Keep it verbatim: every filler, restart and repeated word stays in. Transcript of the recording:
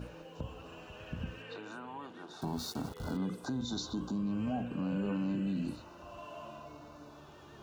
Ты же выписался. Электрический ты не мог, наверное, видеть.